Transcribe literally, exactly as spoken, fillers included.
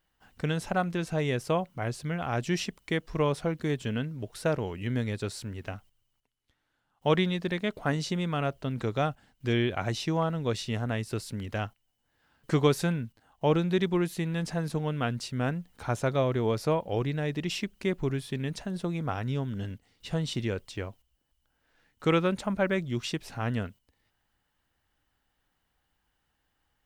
그는 사람들 사이에서 말씀을 아주 쉽게 풀어 설교해주는 목사로 유명해졌습니다. 어린이들에게 관심이 많았던 그가 늘 아쉬워하는 것이 하나 있었습니다. 그것은 어른들이 부를 수 있는 찬송은 많지만 가사가 어려워서 어린아이들이 쉽게 부를 수 있는 찬송이 많이 없는 현실이었지요. 그러던 천팔백육십사 년